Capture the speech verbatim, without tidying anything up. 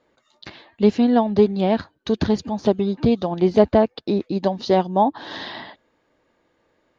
Les Finlandais nièrent toute responsabilité dans les attaques et identifièrent